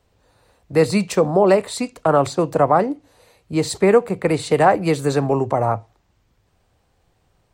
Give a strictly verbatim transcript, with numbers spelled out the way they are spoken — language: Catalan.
Desitjo molt èxit en el seu treball i espero que creixerà i es desenvoluparà.